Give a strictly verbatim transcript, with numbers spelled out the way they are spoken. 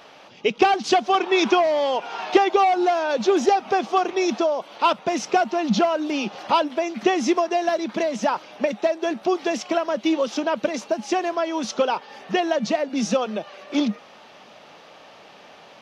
E calcia Fornito, che gol! Giuseppe Fornito ha pescato il jolly al ventesimo della ripresa, mettendo il punto esclamativo su una prestazione maiuscola della Gelbison. Il